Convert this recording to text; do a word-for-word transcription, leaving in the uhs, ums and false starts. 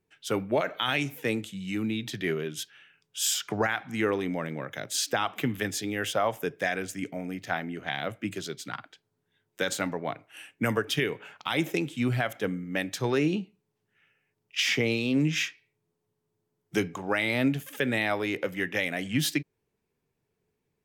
So what I think you need to do is scrap the early morning workouts. Stop convincing yourself that that is the only time you have, because it's not. That's number one. Number two, I think you have to mentally change the grand finale of your day. And I used to